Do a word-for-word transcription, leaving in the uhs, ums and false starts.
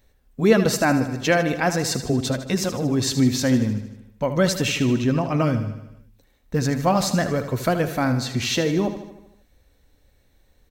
We understand that the journey as a supporter isn't always smooth sailing, but rest assured you're not alone. There's a vast network of fellow fans who share your